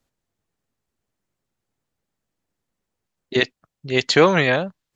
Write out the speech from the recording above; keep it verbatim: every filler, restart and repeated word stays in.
Yet- yetiyor mu ya?